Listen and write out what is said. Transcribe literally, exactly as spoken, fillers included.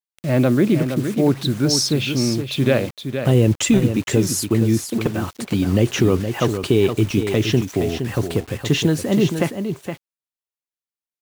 And I'm really looking, I'm really forward, looking to this forward to this session today. today. I am too, I am because, too, because when you think when about you think the about nature of nature healthcare, healthcare education, education for healthcare practitioners, and in fact, and in fact